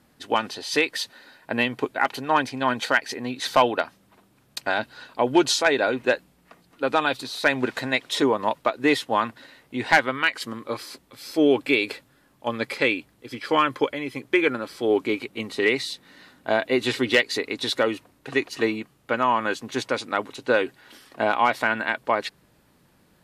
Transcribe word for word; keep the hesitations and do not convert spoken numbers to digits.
one to six, and then put up to ninety-nine tracks in each folder. Uh, I would say though that I don't know if it's the same with a Connect two or not, but this one you have a maximum of four gig on the key. If you try and put anything bigger than a four gig into this, uh, it just rejects it. It just goes particularly bananas and just doesn't know what to do. Uh, I found that by